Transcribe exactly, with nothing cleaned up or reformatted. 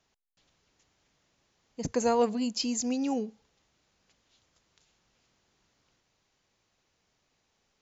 я сказала выйти из меню